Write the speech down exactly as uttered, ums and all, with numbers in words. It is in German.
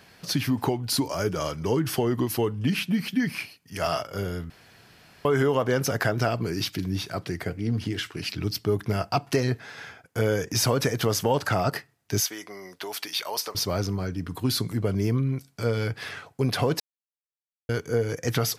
Herzlich willkommen zu einer neuen Folge von Nicht, Nicht, Nicht. Ja, äh, eure Hörer werden es erkannt haben, ich bin nicht Abdel Karim, hier spricht Lutz Birkner. Abdel äh, ist heute etwas wortkarg, deswegen durfte ich ausnahmsweise mal die Begrüßung übernehmen. Äh, und heute äh, etwas